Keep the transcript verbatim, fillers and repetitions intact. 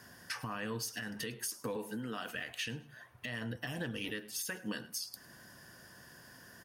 Trial's antics both in live-action and animated segments.